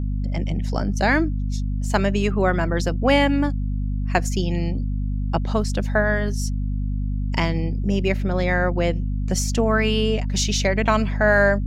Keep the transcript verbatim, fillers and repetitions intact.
an influencer. Some of you who are members of W I M have seen a post of hers and maybe are familiar with the story because she shared it on her